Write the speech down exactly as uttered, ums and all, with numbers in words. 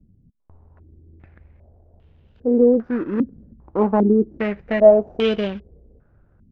Люди Икс. Эволюция. Вторая серия.